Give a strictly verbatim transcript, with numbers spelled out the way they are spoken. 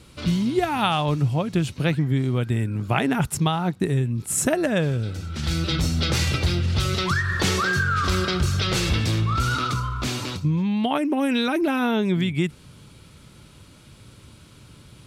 Ja, und heute sprechen wir über den Weihnachtsmarkt in Celle. Moin, moin, Lang Lang, wie geht